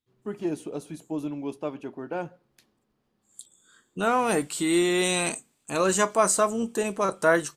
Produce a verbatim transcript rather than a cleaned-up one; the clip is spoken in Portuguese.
Por quê? A su- a sua esposa não gostava de acordar? Não, é que ela já passava um tempo à tarde